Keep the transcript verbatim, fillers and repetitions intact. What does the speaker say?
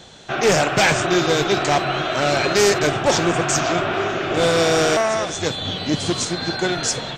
ايه بعث للكاب عليه البخل في الاكسجين يتفتش في الدكان المسكين.